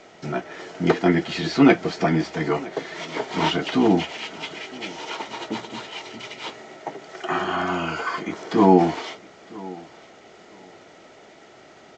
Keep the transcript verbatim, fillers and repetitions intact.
Niech tam jakiś rysunek powstanie z tego. Może tu. Ach, i tu.